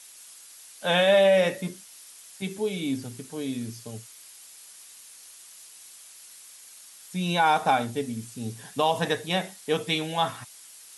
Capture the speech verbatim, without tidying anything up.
É, ti- tipo isso, tipo isso. Sim, ah, tá, entendi, sim. Nossa, ainda tinha. Eu tenho uma